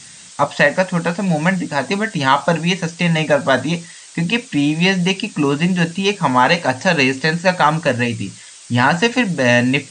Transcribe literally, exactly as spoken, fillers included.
Upside का छोटा सा मूवमेंट दिखाती है, बट यहाँ पर भी ये सस्टेन नहीं कर पाती है क्योंकि प्रीवियस डे की क्लोजिंग जो थी एक हमारे एक अच्छा रेजिस्टेंस का काम कर रही थी। यहाँ से फिर